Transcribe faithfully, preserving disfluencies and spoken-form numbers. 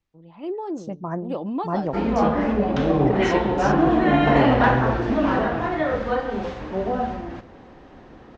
우리 진짜 할머니, 우리 많이 엄마도 많이 아니야. 없지. 그치, 그치.